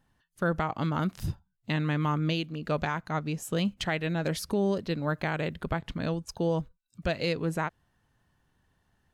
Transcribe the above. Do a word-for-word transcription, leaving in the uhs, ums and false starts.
for about a month. And my mom made me go back, obviously. Tried another school. It didn't work out. I had to go back to my old school. But it was at